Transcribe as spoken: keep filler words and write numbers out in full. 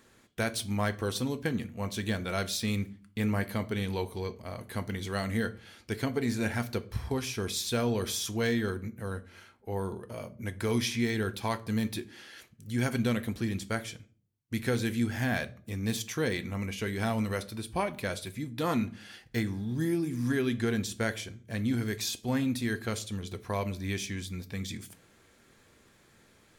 That's my personal opinion, once again, that I've seen in my company and local uh, companies around here. The companies that have to push or sell or sway or or or uh, negotiate or talk them into, you haven't done a complete inspection. Because if you had in this trade, and I'm going to show you how in the rest of this podcast, if you've done a really, really good inspection and you have explained to your customers the problems, the issues, and the things you've